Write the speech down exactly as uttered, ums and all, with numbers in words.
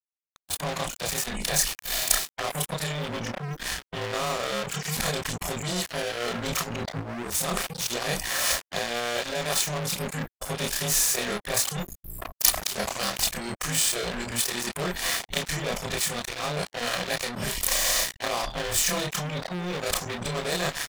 pas encore tout à fait Sébicasque. Alors pour se protéger au niveau du cou, on a euh, toute une panoplie de produits, euh, le tour de cou simple, je dirais. Euh, la version un petit peu plus protectrice, c'est le plastron, qui va couvrir un petit peu plus euh, le buste et les épaules, et puis la protection intégrale, euh, la canne bleue. Alors euh, sur les tours de cou, on va trouver deux modèles.